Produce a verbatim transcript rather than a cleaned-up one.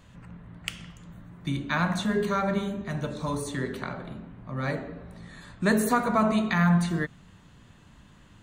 the anterior cavity and the posterior cavity, all right? Let's talk about the anterior.